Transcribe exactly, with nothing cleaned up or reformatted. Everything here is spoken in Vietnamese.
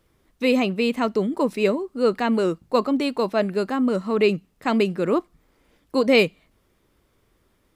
vì hành vi thao túng cổ phiếu giê ca em của công ty cổ phần giê ca em Holding Khang Minh Group. Cụ thể,